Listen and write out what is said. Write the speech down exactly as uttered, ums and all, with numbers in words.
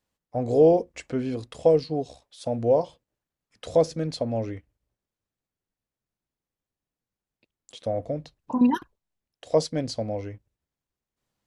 En gros, tu peux vivre trois jours sans boire et trois semaines sans manger. Tu t'en rends compte? Combien? Trois semaines sans manger.